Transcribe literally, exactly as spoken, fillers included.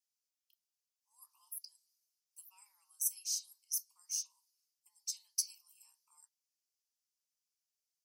More often, the viralization is partial and the genitalia are